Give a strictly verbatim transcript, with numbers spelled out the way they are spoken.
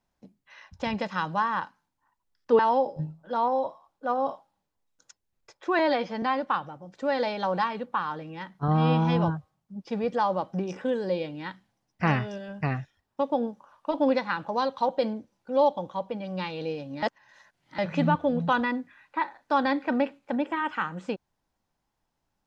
แจงจะถามว่าตัวแล้วแล้วแล้วช่วยอะไรฉันได้หรือเปล่าแบบช่วยอะไรเราได้หรือเปล่าอะไรเงี้ยอ๋ให้ให้แบบอชีวิตเราแบบดีขึ้นอะไรอย่างเงี้ยเออค่ะค่ะก็คงก็คงจะถามเขาว่าเขาเป็นโรคของเขาเป็นยังไงอะไรอย่างเงี้ยแต่อืคิดว่าคงตอนมนั้นถ้าตอนนั้นจะไม่จะไม่กล้าถามสิ